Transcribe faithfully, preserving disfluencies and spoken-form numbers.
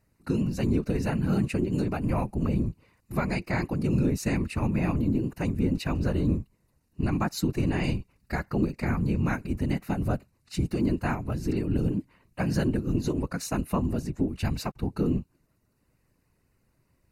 Cưng dành nhiều thời gian hơn cho những người bạn nhỏ của mình và ngày càng có nhiều người xem chó mèo như những thành viên trong gia đình. Nắm bắt xu thế này, các công nghệ cao như mạng Internet vạn vật, trí tuệ nhân tạo và dữ liệu lớn đang dần được ứng dụng vào các sản phẩm và dịch vụ chăm sóc thú cưng.